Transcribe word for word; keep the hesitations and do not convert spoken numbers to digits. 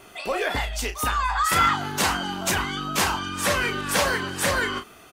Pull your hatchets out. Stop.